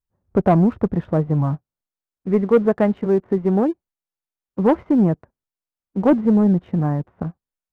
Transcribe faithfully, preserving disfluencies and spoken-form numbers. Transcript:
Потому что пришла зима. Ведь год заканчивается зимой? Вовсе нет. Год зимой начинается.